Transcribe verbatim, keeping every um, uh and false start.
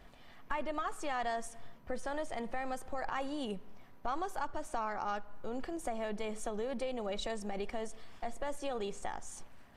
Hay demasiadas personas enfermas por allí. Vamos a pasar a un consejo de salud de nuestros médicos especialistas.